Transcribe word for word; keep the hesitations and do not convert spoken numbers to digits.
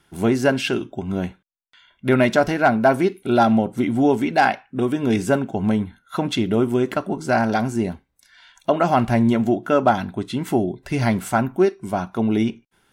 với dân sự của người. Điều này cho thấy rằng David là một vị vua vĩ đại đối với người dân của mình, không chỉ đối với các quốc gia láng giềng. Ông đã hoàn thành nhiệm vụ cơ bản của chính phủ thi hành phán quyết và công lý.